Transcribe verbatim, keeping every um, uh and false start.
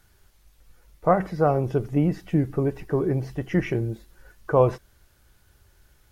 Partisans of these two political institutions caused